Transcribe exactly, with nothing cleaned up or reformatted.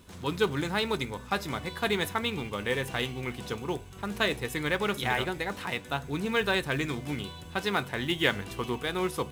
먼저 물린 하이머딩거. 하지만 헤카림의 삼인궁과 렐의 사인궁을 기점으로 한타에 대승을 해버렸습니다. 야, 이건 내가 다 했다. 온 힘을 다해 달리는 우궁이. 하지만 달리기 하면 저도 빼놓을 수 없죠.